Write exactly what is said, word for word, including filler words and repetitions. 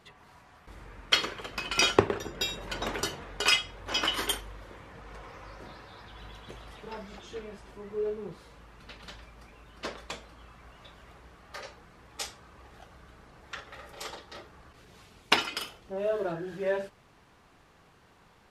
Sprawdzić, czy jest w ogóle luz. No dobra, luz jest.